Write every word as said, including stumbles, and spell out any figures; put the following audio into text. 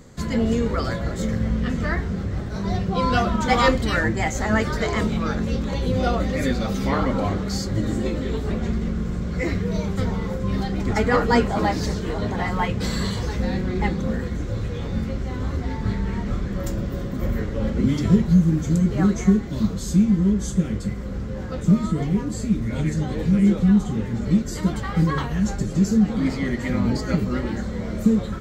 The new roller coaster. Emperor? Even though the Emperor, too? Yes, I liked the Emperor. Even though it is a pharma box. I don't like electric eel, but I like Emperor. We hope you've enjoyed your trip on the SeaWorld Sky Tower. Please remain seated until the kayak comes to a complete stop and you're asked to disembark. Easier to get on this stuff earlier.